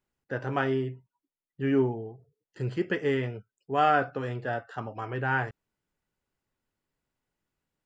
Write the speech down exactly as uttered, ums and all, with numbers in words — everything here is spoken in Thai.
แต่ทำไมอยู่ ๆ ถึงคิดไปเองว่า ตัวเองจะทำออกมาไม่ได้?